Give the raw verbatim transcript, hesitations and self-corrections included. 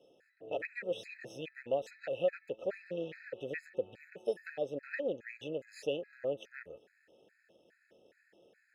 Overseas, must head to Clinton, New York to visit the beautiful Thousand Island region of the Saint Lawrence River.